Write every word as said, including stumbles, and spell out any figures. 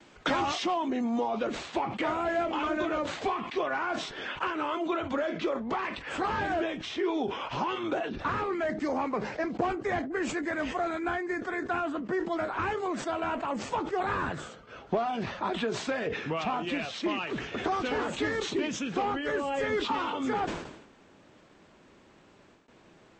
Come show me, motherfucker. I am I'm gonna fuck your ass and I'm gonna break your back. I'll make you humble. I'll make you humble. In Pontiac, Michigan, in front of ninety-three thousand people that I will sell out, I'll fuck your ass. Well, I'll just say, well, talk yeah, is cheap. Fine. Talk so is cheap. This is talk the real is cheap.